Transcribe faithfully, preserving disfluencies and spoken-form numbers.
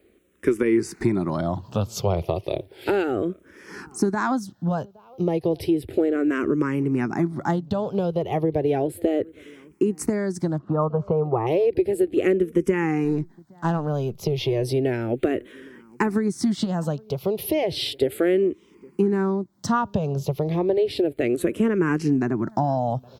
Because they use peanut oil. That's why I thought that. Oh. So that was what Michael T's point on that reminded me of. I, I don't know that everybody else that eats there is going to feel the same way, because at the end of the day, I don't really eat sushi, as you know, but every sushi has like different fish, different, you know, toppings, different combination of things. So I can't imagine that it would all